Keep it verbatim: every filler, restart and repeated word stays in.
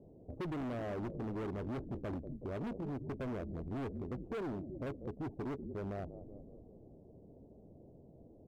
Особенно, если мы говорим о внешней политике. А внутренней все понятно. Внешне. Зачем тратить такие средства на